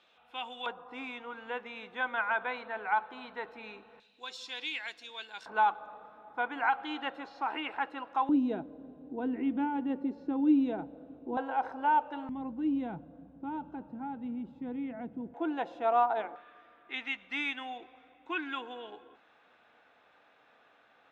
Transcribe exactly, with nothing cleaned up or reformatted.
فهو الدين الذي جمع بين العقيدة والشريعة والأخلاق. فبالعقيدة الصحيحة القوية والعبادة السوية والأخلاق المرضية فاقت هذه الشريعة كل الشرائع، إذ الدين كله